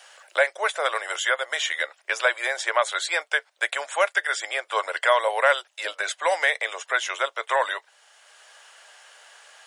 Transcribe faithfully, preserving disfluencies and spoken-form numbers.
La encuesta de la Universidad de Michigan es la evidencia más reciente de que un fuerte crecimiento del mercado laboral y el desplome en los precios del petróleo